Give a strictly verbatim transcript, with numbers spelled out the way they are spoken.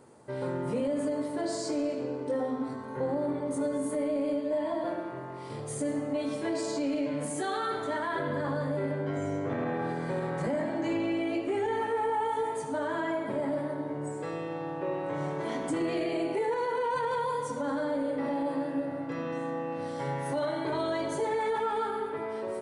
Wir sind verschieden, doch unsere Seelen sind nicht verschieden, sondern eins. Denn die gehört mein Herz, ja die gehört mein Herz. Von heute an